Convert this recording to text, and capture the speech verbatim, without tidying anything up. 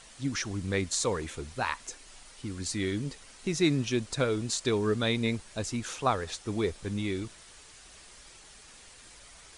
"You shall be made sorry for that," he resumed, his injured tone still remaining as he flourished the whip anew.